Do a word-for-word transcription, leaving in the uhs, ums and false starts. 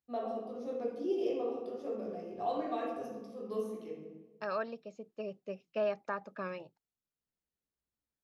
ما باحط له شوربة كتير، يا إما باحط له شوربة قليل، عمري ما عرفت أضبطه في النُص كده. اقول لك يا ستي التكايه بتاعته كمان.